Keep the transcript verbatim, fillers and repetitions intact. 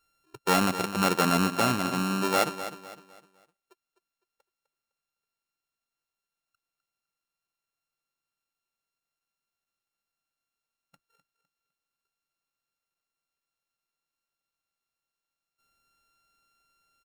puedan hacer como ergonómica en algún lugar.